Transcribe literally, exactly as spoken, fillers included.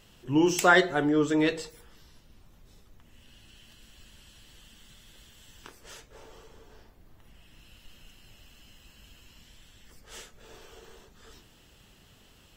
Loose side, I'm using it.